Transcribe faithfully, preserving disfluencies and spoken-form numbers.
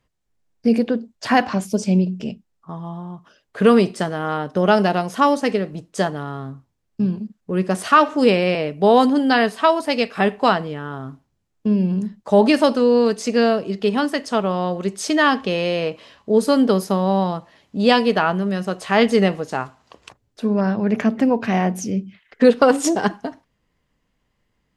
되게 또 잘 봤어, 재밌게. 아, 그러면 있잖아. 너랑 나랑 사후세계를 믿잖아. 응, 우리가 사후에, 먼 훗날 사후세계 갈 거 아니야. 응, 거기서도 지금 이렇게 현세처럼 우리 친하게 오손도손 이야기 나누면서 잘 지내보자. 좋아. 우리 같은 곳 가야지. 그러자.